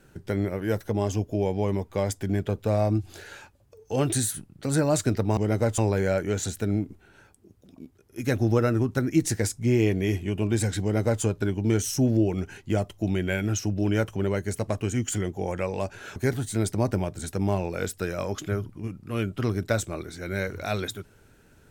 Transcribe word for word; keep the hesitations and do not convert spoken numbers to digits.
jatkamaan sukua voimakkaasti, niin tota, on siis tällaisia laskentamaa, voidaan katsoa, joissa sitten ikään kuin voidaan niin tämän itsekäs geeni jutun lisäksi voidaan katsoa, että niin kuin myös suvun jatkuminen, suvun jatkuminen, vaikka se tapahtuisi yksilön kohdalla. Kertoisitko näistä matemaattisista malleista ja onko ne noin todellakin täsmällisiä, ne ällistyt?